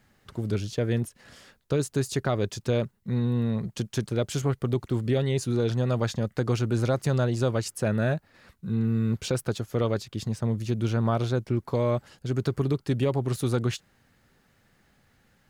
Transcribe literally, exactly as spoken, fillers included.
do życia, więc to jest, to jest ciekawe, czy, te, mm, czy, czy ta przyszłość produktów bio nie jest uzależniona właśnie od tego, żeby zracjonalizować cenę, mm, przestać oferować jakieś niesamowicie duże marże, tylko żeby te produkty bio po prostu zagościły